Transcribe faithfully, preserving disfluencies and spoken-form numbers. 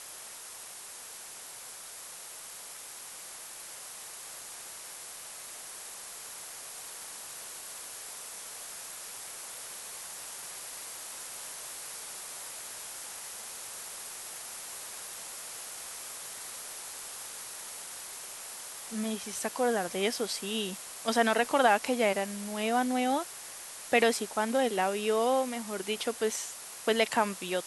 Me hiciste acordar de eso, sí. O sea, no recordaba que ya era nueva, nueva, pero sí cuando él la vio, mejor dicho, pues, pues le cambió